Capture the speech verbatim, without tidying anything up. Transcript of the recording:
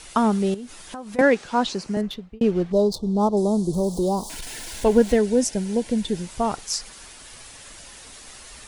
Ah me, how very cautious men should be with those who not alone behold the act, but with their wisdom look into the thoughts.